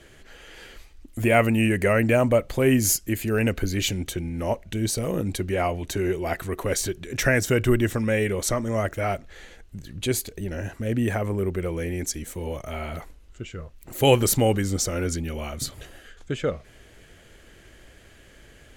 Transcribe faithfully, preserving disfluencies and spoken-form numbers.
the avenue you're going down. But please, if you're in a position to not do so and to be able to like request it transferred to a different meet or something like that, just, you know, maybe have a little bit of leniency for uh, for sure for the small business owners in your lives. For sure.